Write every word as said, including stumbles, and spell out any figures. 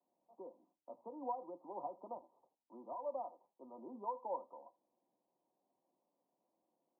A citywide ritual has commenced. Read all about it in the New York Oracle.